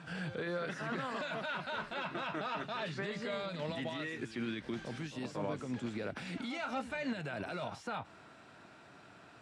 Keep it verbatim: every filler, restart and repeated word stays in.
Et euh, ah non, non. Je déconne, on l'embrasse. Didier, si tu nous écoutes. En plus, il est sympa comme tout ce gars-là. Hier, Rafael Nadal. Alors ça...